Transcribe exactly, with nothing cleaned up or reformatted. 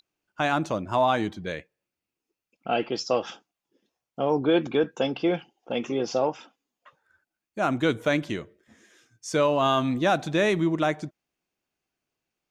Hi, Anton. How are you today? Hi, Christoph. Oh, good, good. Thank you. Thank you yourself. Yeah, I'm good. Thank you. So, um, yeah, today we would like to